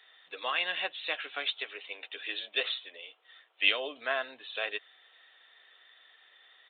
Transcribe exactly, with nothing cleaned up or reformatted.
The miner had sacrificed everything to his destiny. The old man decided